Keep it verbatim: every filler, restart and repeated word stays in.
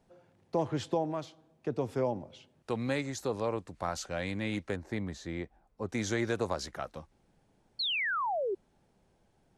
τον Χριστό μας και τον Θεό μας. Το μέγιστο δώρο του Πάσχα είναι η υπενθύμηση ότι η ζωή δεν το βάζει κάτω.